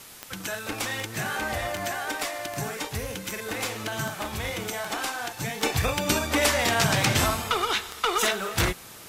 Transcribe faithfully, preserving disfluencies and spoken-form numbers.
Hotel में खाए कोई देख लेना हमें यहाँ कहीं घूम के आए हम चलो।